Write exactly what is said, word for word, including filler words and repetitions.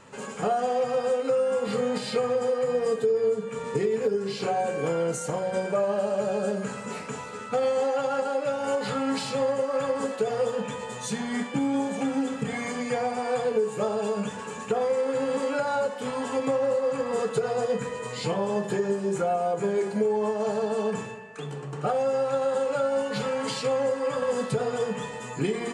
Alors je chante et le chagrin s'en va. Alors je chante, si pour vous plus rien ne va. Dans la tourmente, chantez avec moi. Alors je chante les